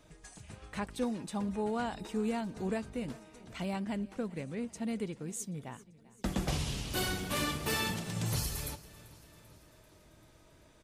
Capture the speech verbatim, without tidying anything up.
각종 정보와 교양, 오락 등 다양한 프로그램을 전해드리고 있습니다.